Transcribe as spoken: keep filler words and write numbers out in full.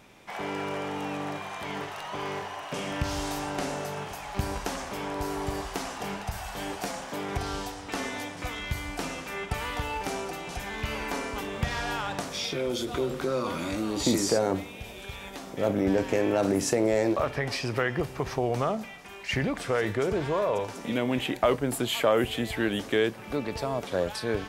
Cher's a good girl, and she's, she's um, lovely looking, lovely singing. I think she's a very good performer. She looks very good as well. You know, when she opens the show, she's really good. Good guitar player too.